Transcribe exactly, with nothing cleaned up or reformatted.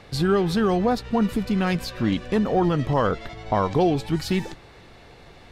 zero zero West one hundred fifty-ninth Street in Orland Park. Our goal is to exceed